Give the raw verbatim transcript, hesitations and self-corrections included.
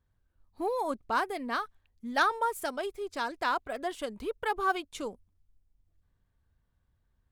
હું ઉત્પાદનના લાંબા સમયથી ચાલતા પ્રદર્શનથી પ્રભાવિત છું.